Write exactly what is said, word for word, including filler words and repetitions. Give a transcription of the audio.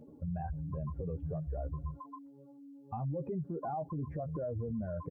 a mess then for those truck drivers. I'm looking for out for the truck drivers of America.